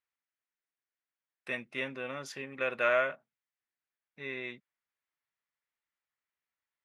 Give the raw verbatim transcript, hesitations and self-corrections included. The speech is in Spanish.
Te entiendo, ¿no? Sí, la verdad, eh,